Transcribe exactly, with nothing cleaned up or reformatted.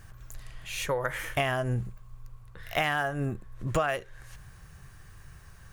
Sure. And and but